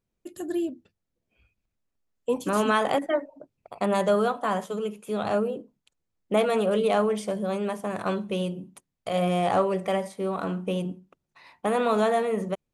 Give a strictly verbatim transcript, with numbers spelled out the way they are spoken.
التدريب. انتي ما هو مع تحبي؟ الأسف أنا دورت على شغل كتير قوي. دايما يقول لي أول شهرين مثلا unpaid، آه، أول ثلاث شهور unpaid. فأنا الموضوع ده بالنسبة